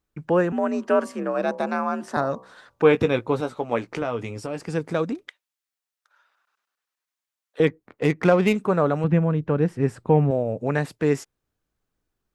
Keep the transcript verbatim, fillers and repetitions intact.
tipo de monitor, si no era tan avanzado, puede tener cosas como el clouding. ¿Sabes qué es el clouding? El, el clouding, cuando hablamos de monitores, es como una especie